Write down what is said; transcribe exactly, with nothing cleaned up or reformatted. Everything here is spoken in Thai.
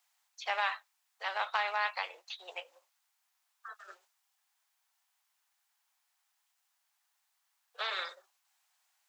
ใช่ป่ะแล้วก็ค่อยว่ากันอีกทีหนึ่งอืม